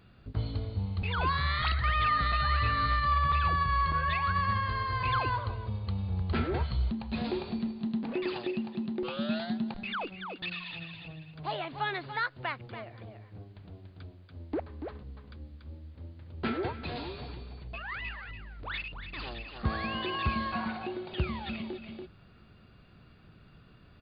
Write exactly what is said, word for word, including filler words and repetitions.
Hey, I found a sock back there.